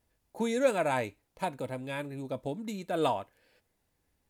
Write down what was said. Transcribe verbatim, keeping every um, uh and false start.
คุยเรื่องอะไรท่านก็ทำงานอยู่กับผมดีตลอด